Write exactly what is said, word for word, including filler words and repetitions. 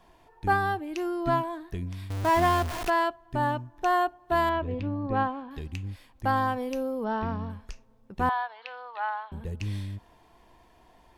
Babirua, ba-da-ba-ba-ba-babirua, babirua, babirua.